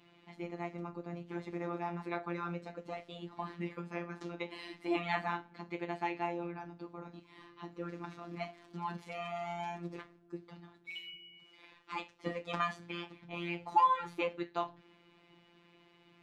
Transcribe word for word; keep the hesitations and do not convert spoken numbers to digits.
していただいて誠に恐縮でございますが、これはめちゃくちゃいい本でございますので、ぜひ皆さん買ってください。概要欄のところに貼っておりますので、ね、もう全部グッドノーツ。はい、続きまして、えー、コンセプト。